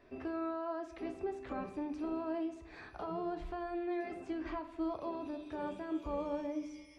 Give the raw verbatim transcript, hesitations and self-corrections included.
Girls, Christmas crafts and toys, all the fun there is to have for all the girls and boys.